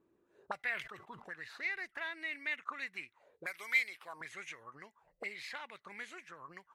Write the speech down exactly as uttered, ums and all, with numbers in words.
Aperto tutte le sere tranne il mercoledì, la domenica a mezzogiorno e il sabato a mezzogiorno